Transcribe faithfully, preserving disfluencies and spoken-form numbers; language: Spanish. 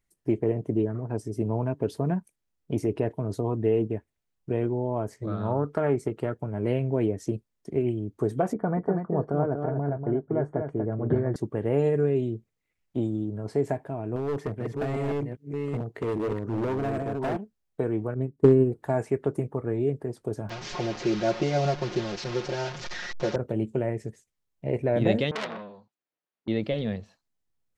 diferentes, digamos, asesinó a una persona y se queda con los ojos de ella, luego asesinó a Wow. otra y se queda con la lengua y así. Y pues básicamente es como toda la trama de la película hasta que, digamos, llega el superhéroe y, y no sé, saca valor, se enfrenta a él, como que lo logra derrotar, pero igualmente cada cierto tiempo revive, entonces pues ajá, como que da pie a una continuación de otra, de otra película de esas. Es la ¿Y de verdad, qué año? ¿Y de qué año es?